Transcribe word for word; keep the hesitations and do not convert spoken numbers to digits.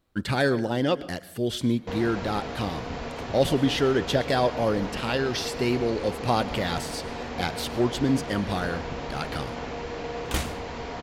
entire lineup at full sneak gear dot com. Also be sure to check out our entire stable of podcasts at sportsmans empire dot com.